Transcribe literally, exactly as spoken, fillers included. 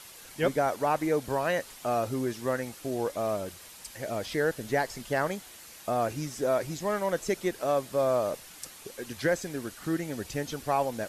Yep. We got Robbie O'Brien, uh, who is running for uh, uh, sheriff in Jackson County. Uh, he's uh, he's running on a ticket of uh, addressing the recruiting and retention problem that